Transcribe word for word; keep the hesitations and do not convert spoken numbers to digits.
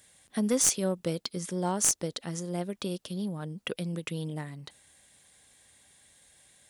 And this here bit is the last bit as I'll ever take anyone to In Between land.